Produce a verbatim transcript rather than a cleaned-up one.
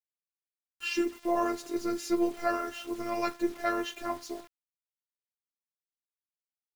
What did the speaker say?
Chute Forest is a civil parish with an elected parish council.